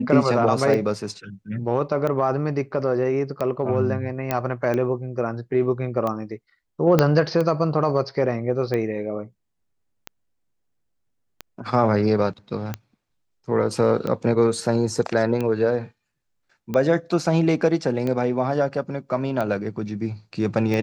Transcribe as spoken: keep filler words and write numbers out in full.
कर पीछे बताना बहुत भाई। सारी बसेस चलती हैं। बहुत अगर बाद में दिक्कत हो जाएगी तो कल को बोल हाँ देंगे नहीं आपने पहले बुकिंग करानी प्री बुकिंग करवानी थी, तो वो झंझट से तो अपन थोड़ा बच के रहेंगे तो सही रहेगा भाई। हाँ भाई, ये बात तो है। थोड़ा सा अपने को सही से प्लानिंग हो जाए, बजट तो सही लेकर ही चलेंगे भाई, वहां जाके अपने को कमी ना लगे कुछ भी कि अपन ये